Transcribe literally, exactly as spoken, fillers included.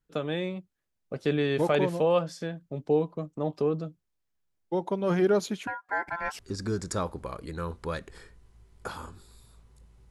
também. Aquele Boku Fire no, Force, um pouco, não todo. Boku no Hero eu assisti. It's good to talk about, you know, but um,